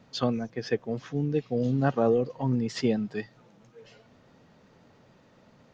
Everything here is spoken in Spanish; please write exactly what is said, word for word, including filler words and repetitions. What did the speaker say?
Persona que se confunde con un narrador omnisciente.